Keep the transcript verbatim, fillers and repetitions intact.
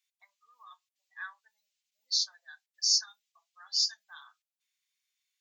and grew up in Albany, Minnesota, the son of Russ and Barb.